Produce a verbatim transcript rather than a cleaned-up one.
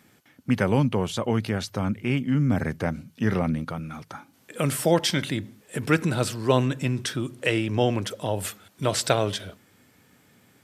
Mitä Lontoossa oikeastaan ei ymmärretä Irlannin kannalta? Unfortunately, Britain has run into a moment of nostalgia.